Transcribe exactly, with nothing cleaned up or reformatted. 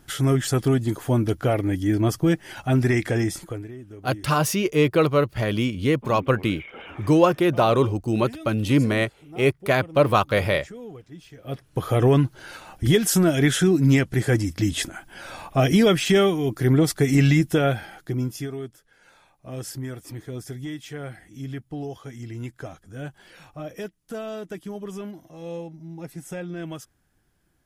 научный сотрудник фонда Карнеги из Москвы Андрей Колесников. Андрей, अट्ठासी एकड़ पर फैली ये प्रॉपर्टी गोवा के दारुल हुकूमत पंजिम में एक कैंप पर वाक़ है। От похорон Ельцина решил не приходить лично. И вообще кремлевская элита комментирует смерть Михаила Сергеевича или плохо, или никак. Да? Это таким образом официальная Москва.